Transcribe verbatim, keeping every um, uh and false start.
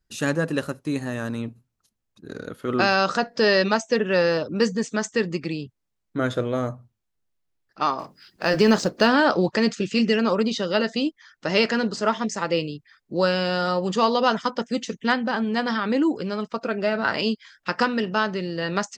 الشهادات اللي اخذتيها يعني في ال... آه خدت ماستر، بزنس ماستر ديجري. ما شاء الله. اه آه، دي انا خدتها وكانت في الفيلد اللي انا اوريدي شغاله فيه، فهي كانت بصراحه مساعداني و... وان شاء الله بقى انا حاطه فيوتشر بلان بقى ان انا هعمله، ان انا الفتره الجايه بقى ايه، هكمل بعد الماستر